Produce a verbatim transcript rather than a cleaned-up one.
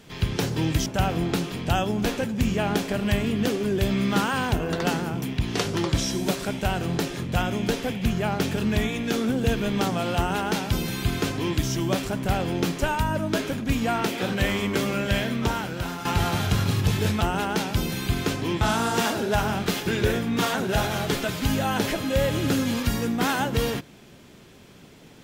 ובשטרו, תרו ותגביע קרנינו למעלה. ובשובך חתרו, תרו ותגביע קרנינו למעלה. ובשובך חתרו, תרו ותגביע קרנינו למעלה. למעלה, למעלה, למעלה, ותגביע קרנינו למעלה.